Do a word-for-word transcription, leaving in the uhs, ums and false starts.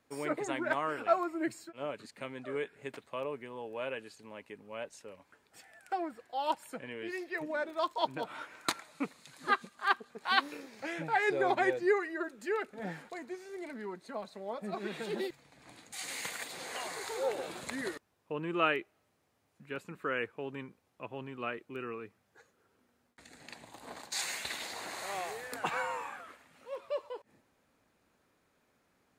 The wind because so I'm gnarly. I wasn't expecting. No, just come into it, hit the puddle, get a little wet. I just didn't like getting wet, so. That was awesome. Anyways, you didn't get wet at all. No. I had so no good. idea what you were doing. Wait, this isn't gonna be what Josh wants. Oh, oh, dude. Whole new light. Justin Frey holding a whole new light, literally. Oh. Yeah.